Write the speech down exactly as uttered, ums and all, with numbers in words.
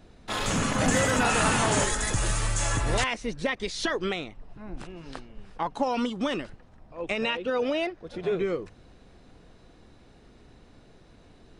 Glasses, jacket, shirt man. Mm-hmm. Or call me winner. Okay. And after a win, what you do? You do?